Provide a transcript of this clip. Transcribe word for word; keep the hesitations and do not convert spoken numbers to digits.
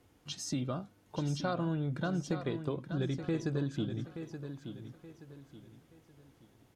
Successiva cominciarono il gran segreto le riprese del film.